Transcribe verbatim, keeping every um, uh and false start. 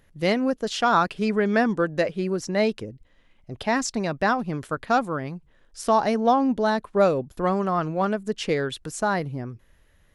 Then with the shock he remembered that he was naked, and casting about him for covering, saw a long black robe thrown on one of the chairs beside him.